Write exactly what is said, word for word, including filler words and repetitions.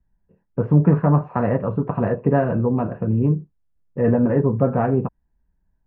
بس ممكن خمس حلقات او ست حلقات كده اللي هم الاخرانيين، آه، لما لقيت الضجه عاليه